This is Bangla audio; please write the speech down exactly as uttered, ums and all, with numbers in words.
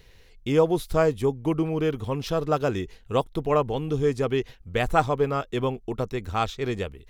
এ অবস্থায় যজ্ঞ ডুমুরের ঘনসার লাগালে রক্ত পড়া বন্ধ হয়ে যাবে, ব্যথা হবে না এবং ওটাতে ঘা সেরে যাবে